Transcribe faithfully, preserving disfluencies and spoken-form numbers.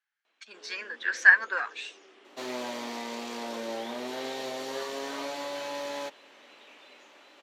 挺近的，就三个多小时。